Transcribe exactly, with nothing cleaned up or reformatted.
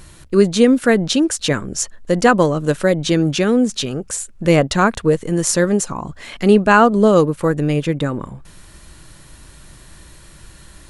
It was Jim Fred Jinx Jones, the double of the Fred Jim Jones Jinx they had talked with in the servants' hall, and he bowed low before the major domo.